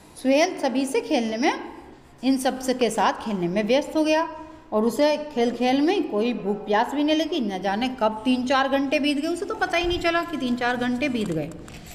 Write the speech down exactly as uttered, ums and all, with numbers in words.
सुहेल सभी से खेलने में, इन सब के साथ खेलने में व्यस्त हो गया और उसे खेल खेल में कोई भूख प्यास भी नहीं लगी। न जाने कब तीन चार घंटे बीत गए, उसे तो पता ही नहीं चला कि तीन चार घंटे बीत गए।